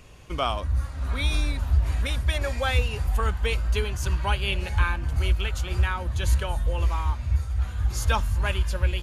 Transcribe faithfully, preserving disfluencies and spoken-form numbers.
About? We've, we've been away for a bit doing some writing, and we've literally now just got all of our stuff ready to release.